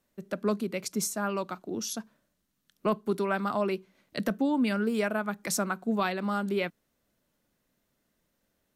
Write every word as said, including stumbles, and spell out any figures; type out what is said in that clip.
että blogitekstissään lokakuussa. Lopputulema oli, että puumi on liian räväkkä sana kuvailemaan lievästi.